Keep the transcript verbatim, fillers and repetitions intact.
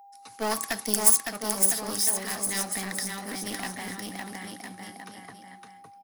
Both of these proposals have now been completely abandoned.